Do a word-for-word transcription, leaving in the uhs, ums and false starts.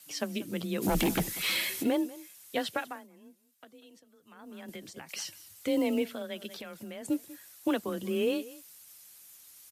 så vild med lige at uddybe. Men jeg spørger bare en anden, og det er en, som ved meget mere om den slags. Det er nemlig Frederikke Kjerulf Madsen. Hun er både læge,